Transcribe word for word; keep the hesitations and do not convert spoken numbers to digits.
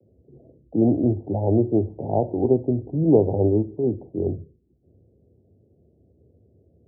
den Islamischen Staat oder den Klimawandel zurückführen.